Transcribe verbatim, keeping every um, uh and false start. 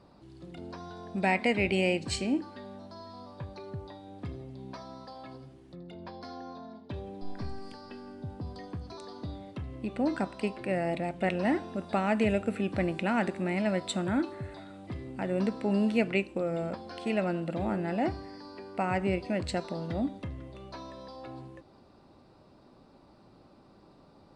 Batter ready ஆயிடுச்சு. இப்போது cup cake ரேப்பரில் ஒரு பாதி அளவுக்கு ஃபில் பண்ணிக்கலாம். அதுக்கு மேலே வச்சோன்னா அது வந்து பொங்கி அப்படியே கீழே வந்துடும். அதனால் பாதி வரைக்கும் வச்சா போதும்.